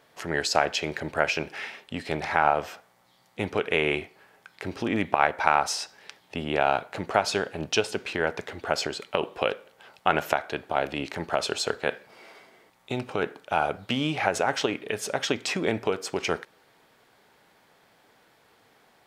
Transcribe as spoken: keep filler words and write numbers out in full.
from your sidechain compression, you can have input A completely bypass the uh, compressor and just appear at the compressor's output, unaffected by the compressor circuit. Input uh, B has actually, it's actually two inputs which are